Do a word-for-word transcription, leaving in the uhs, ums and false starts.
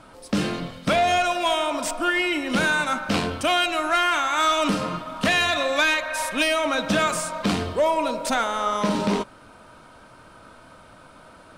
Heard a woman scream and I turned around. Cadillac Slim had just rolled in town.